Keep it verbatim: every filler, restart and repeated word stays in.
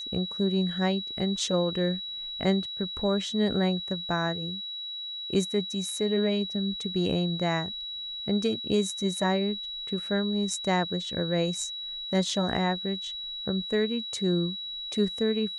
including height and shoulder and proportionate length of body, is the desideratum to be aimed at, and it is desired to firmly establish a race that shall average from thirty-two to thirty-four